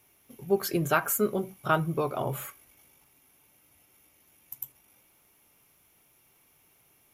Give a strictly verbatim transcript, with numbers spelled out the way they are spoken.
wuchs in Sachsen und Brandenburg auf.